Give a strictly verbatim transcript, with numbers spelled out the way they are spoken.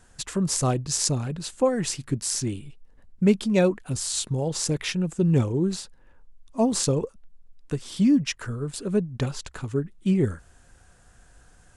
from side to side as far as he could see, making out a small section of the nose, also the huge curves of a dust-covered ear.